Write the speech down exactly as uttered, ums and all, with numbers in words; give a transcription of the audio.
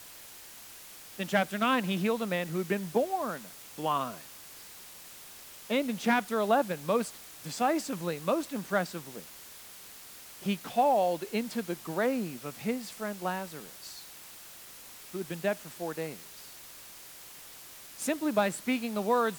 In chapter nine, he healed a man who had been born blind. And in chapter eleven, most decisively, most impressively, he called into the grave of his friend Lazarus, who had been dead for four days. Simply by speaking the words,